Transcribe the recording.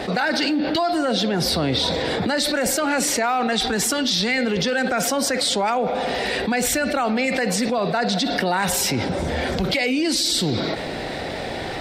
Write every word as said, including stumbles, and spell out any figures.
Igualdade em todas as dimensões, na expressão racial, na expressão de gênero, de orientação sexual, mas centralmente a desigualdade de classe, porque é isso